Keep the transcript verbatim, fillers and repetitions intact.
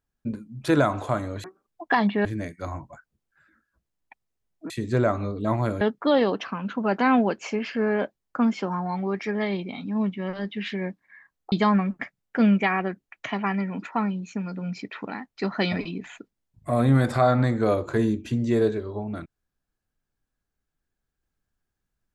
这两款游戏我感觉是哪个好吧？其这两个两款游戏，各有长处吧，但是我其实更喜欢《王国之泪》一点，因为我觉得就是比较能更加的开发那种创意性的东西出来，就很有意思。呃，因为它那个可以拼接的这个功能。